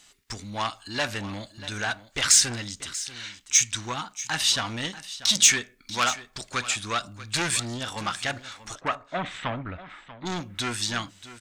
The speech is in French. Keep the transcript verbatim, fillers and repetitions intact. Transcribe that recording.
pour moi l'avènement de la personnalité. Tu dois affirmer qui tu es. Voilà pourquoi tu dois devenir remarquable, pourquoi ensemble on devient